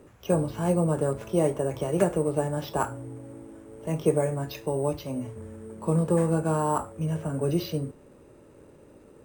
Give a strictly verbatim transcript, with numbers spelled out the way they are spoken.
今日も最後までお付き合いいただきありがとうございました。Thank you very much for watching. この動画が皆さんご自身